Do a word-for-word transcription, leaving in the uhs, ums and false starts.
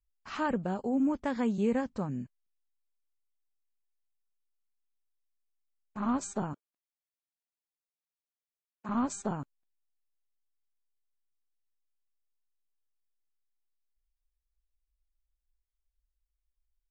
حرباء متغيرة. عصا عصا.